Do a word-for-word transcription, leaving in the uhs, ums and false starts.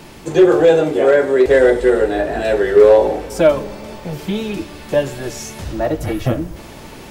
A different rhythm yeah. for every character and, and every role. So he does this meditation